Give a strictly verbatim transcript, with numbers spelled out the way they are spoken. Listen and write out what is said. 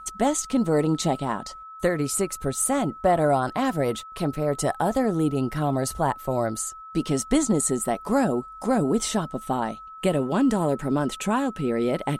best converting checkout. thirty-six percent better on average compared to other leading commerce platforms. Because businesses that grow, grow with Shopify. Get a one dollar per month trial period at